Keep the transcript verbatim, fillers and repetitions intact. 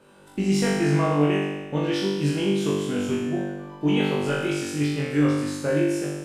пятьдесят без малого лет он решил изменить собственную судьбу, уехал за двести с лишним верст из столицы,